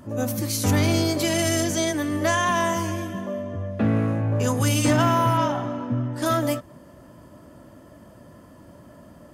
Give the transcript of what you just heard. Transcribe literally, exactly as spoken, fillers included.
Perfect strangers in the night, and we all come together.